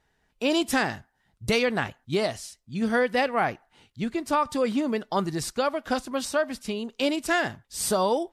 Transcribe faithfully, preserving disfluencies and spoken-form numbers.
Anytime, day or night. Yes, you heard that right. You can talk to a human on the Discover customer service team anytime. So